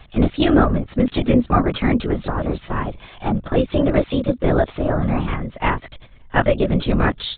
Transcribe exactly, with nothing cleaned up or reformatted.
In a few moments, Mister Dinsmore returned to his daughter's side, and placing the receipted bill of sale in her hands, asked, "Have they given too much?"